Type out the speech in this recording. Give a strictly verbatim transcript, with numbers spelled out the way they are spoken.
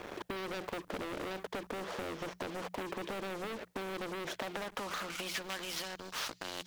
zakup laptopów, zestawów komputerowych, również tabletów, wizualizerów